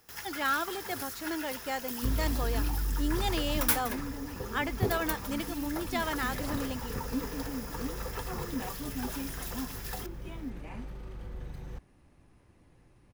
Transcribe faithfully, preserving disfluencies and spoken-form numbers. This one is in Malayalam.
രാവിലത്തെ ഭക്ഷണം കഴിക്കാതെ നീന്താൻ പോയാ ഇങ്ങനെയേ ഉണ്ടാവും. അടുത്ത തവണ നിനക്ക് മുങ്ങിച്ചാവാൻ ആഗ്രഹമില്ലെങ്കിൽ